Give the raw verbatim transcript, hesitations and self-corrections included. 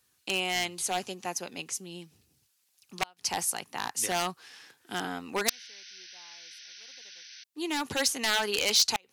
And so I think that's what makes me love tests like that. Yeah. So um, we're going to share with you guys a little bit of a, you know, personality-ish type